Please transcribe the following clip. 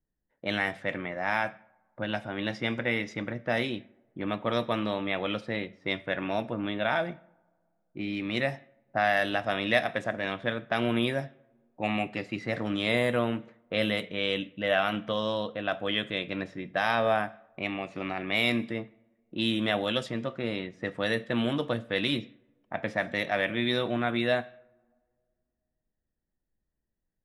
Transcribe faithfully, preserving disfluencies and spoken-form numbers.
En la enfermedad, pues la familia siempre, siempre está ahí. Yo me acuerdo cuando mi abuelo se, se enfermó, pues muy grave. Y mira, a la familia, a pesar de no ser tan unida, como que sí se reunieron, él, él- le daban todo el apoyo que, que necesitaba emocionalmente. Y mi abuelo siento que se fue de este mundo pues feliz, a pesar de haber vivido una vida